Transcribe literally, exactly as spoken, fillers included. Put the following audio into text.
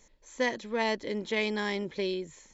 Set red in J nine, please.